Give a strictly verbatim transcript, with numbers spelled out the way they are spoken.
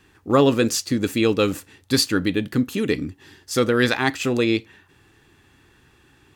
relevance to the field of distributed computing. So there is actually